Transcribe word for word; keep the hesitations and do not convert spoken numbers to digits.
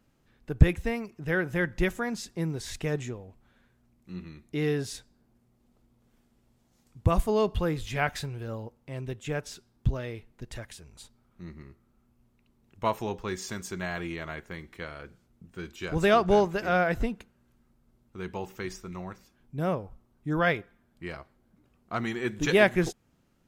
The big thing, their their difference in the schedule mm-hmm. is Buffalo plays Jacksonville and the Jets play the Texans. Mm-hmm. Buffalo plays Cincinnati, and I think uh, the Jets. Well, they all, well, the, uh, I think they both face the North. No, you're right. Yeah, I mean, it. J- yeah, because